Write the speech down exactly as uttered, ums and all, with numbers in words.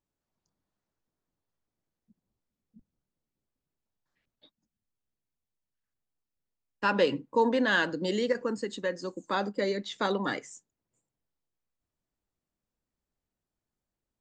Tá bem, combinado. Me liga quando você estiver desocupado, que aí eu te falo mais.